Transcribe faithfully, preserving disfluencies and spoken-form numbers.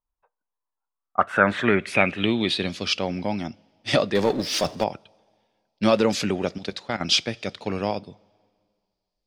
Att sen slå ut Saint Louis i den första omgången, ja, det var ofattbart. Nu hade de förlorat mot ett stjärnspäckat Colorado.